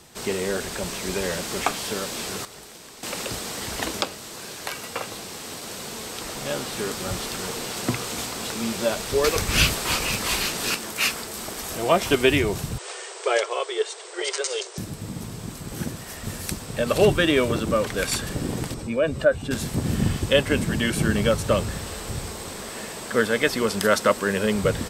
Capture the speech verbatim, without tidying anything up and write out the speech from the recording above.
get air to come through there and push the syrup through. And the syrup runs through. Just leave that for them. I watched a video by a hobbyist recently, and the whole video was about this. He went and touched his entrance reducer and he got stung. Of course, I guess he wasn't dressed up or anything, but